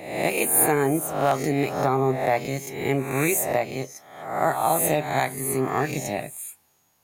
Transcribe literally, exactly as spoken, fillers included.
Beckett's sons, Weldon McDonald Beckett and Bruce Beckett, are also practicing architects.